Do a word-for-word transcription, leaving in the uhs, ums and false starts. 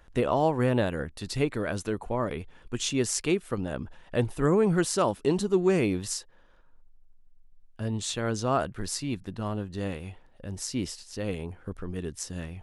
They all ran at her to take her as their quarry, but she escaped from them, and throwing herself into the waves. And Shahrazad perceived the dawn of day, and ceased saying her permitted say.